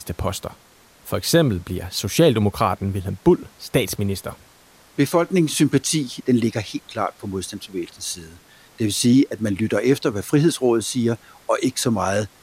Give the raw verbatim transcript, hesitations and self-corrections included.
poster. For eksempel bliver socialdemokraten Vilhelm Buhl statsminister. Befolkningens sympati, den ligger helt klart på modstandsbevægelsens side. Det vil sige, at man lytter efter, hvad Frihedsrådet siger, og ikke så meget